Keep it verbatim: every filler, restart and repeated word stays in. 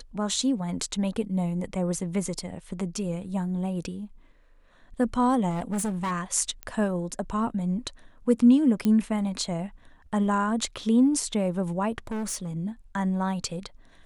paused while she went to make it known that there was a visitor for the dear young lady. The parlour was a vast, cold apartment with new-looking furniture, a large, clean stove of white porcelain, unlighted,